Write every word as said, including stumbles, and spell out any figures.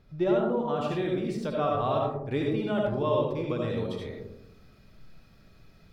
દ્યારનો આશરે વીસ ટકા ભાગ રેતીના ઢૂવાઓથી બનેલો છે.